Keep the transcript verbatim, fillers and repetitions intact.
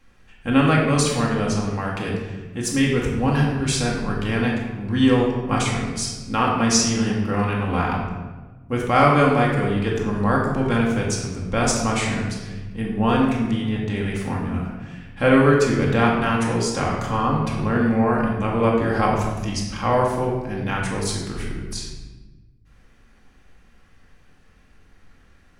And unlike most formulas on the market, it's made with one hundred percent organic, real mushrooms, not mycelium grown in a lab. With BioVale Myco, you get the remarkable benefits of the best mushrooms in one convenient daily formula. Head over to adapt naturals dot com to learn more and level up your health with these powerful and natural superfoods.